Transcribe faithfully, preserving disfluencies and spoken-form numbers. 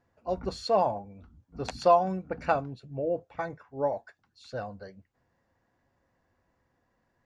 of the song, the song becomes more punk rock sounding.